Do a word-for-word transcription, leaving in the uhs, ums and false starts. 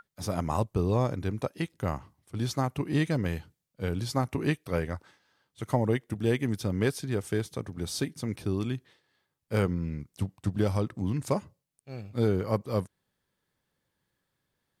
altså er meget bedre end dem, der ikke gør. For lige snart du ikke er med, øh, lige snart du ikke drikker, så kommer du ikke, du bliver ikke inviteret med til de her fester, du bliver set som kedelig, øhm, du, du bliver holdt udenfor. Mm. Øh, og, og